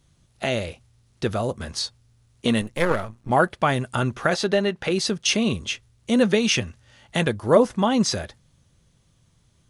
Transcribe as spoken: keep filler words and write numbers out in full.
A. Developments. In an era marked by an unprecedented pace of change, innovation, and a growth mindset,